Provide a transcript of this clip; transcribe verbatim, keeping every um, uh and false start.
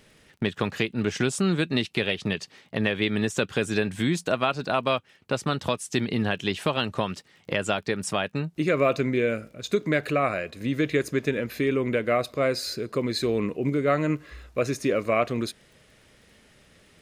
Mit konkreten Beschlüssen wird nicht gerechnet. N R W-Ministerpräsident Wüst erwartet aber, dass man trotzdem inhaltlich vorankommt. Er sagte im Zweiten: Ich erwarte mir ein Stück mehr Klarheit. Wie wird jetzt mit den Empfehlungen der Gaspreiskommission umgegangen? Was ist die Erwartung des